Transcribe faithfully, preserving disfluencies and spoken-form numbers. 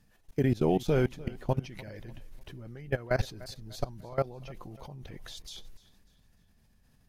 It is also to be conjugated to amino acids in some biological contexts.